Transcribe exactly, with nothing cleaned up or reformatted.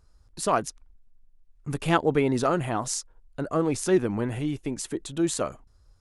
Besides, the Count will be in his own house and only see them when he thinks fit to do so.